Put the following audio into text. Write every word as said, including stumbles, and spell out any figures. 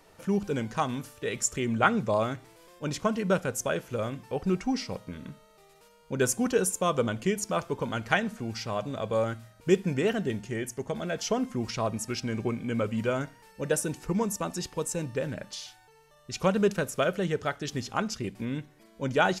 verflucht in einem Kampf, der extrem lang war, und ich konnte über Verzweifler auch nur Two-Shotten. Und das Gute ist zwar, wenn man Kills macht, bekommt man keinen Fluchschaden, aber mitten während den Kills bekommt man halt schon Fluchschaden zwischen den Runden immer wieder, und das sind fünfundzwanzig Prozent Damage. Ich konnte mit Verzweifler hier praktisch nicht antreten, und ja, ich